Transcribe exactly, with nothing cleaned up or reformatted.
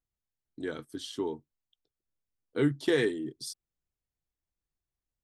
Yeah, for sure. Okay.